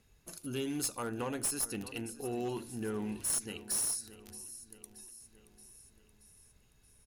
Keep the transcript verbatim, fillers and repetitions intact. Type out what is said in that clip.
Limbs are non-existent in all known snakes.